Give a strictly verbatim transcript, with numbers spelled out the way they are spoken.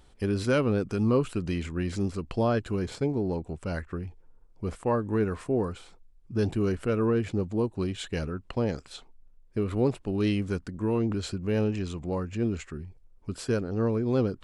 It is evident that most of these reasons apply to a single local factory with far greater force than to a federation of locally scattered plants. It was once believed that the growing disadvantages of large industry would set an early limit